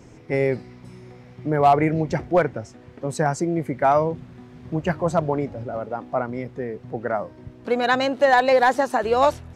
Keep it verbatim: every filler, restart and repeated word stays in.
eh, me va a abrir muchas puertas. Entonces ha significado muchas cosas bonitas, la verdad, para mí este posgrado. Primeramente, darle gracias a Dios